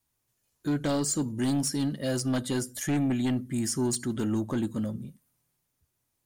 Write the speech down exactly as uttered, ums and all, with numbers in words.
It also brings in as much as three million pesos to the local economy.